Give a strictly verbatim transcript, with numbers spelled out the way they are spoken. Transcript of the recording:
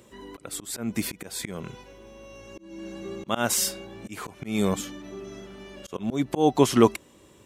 para su santificación. Mas, hijos míos, son muy pocos los que